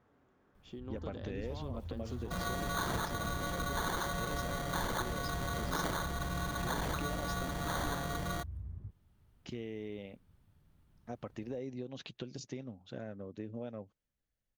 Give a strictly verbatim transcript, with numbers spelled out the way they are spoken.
Y aparte de eso, no tomar sus decisiones, no se van a confiar de lo que ustedes hagan. Entonces, creo que queda bastante claro que a partir de ahí Dios nos quitó el destino. O sea, nos dijo, bueno,